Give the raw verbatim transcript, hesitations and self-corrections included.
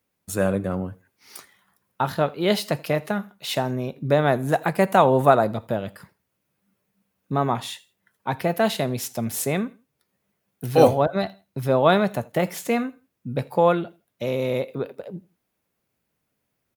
זה היה לגמרי. עכשיו, יש את הקטע שאני, באמת, זה הקטע האהוב עליי בפרק. ממש. הקטע שהם מסתמסים, ורואים, ורואים את הטקסטים בכל, אה,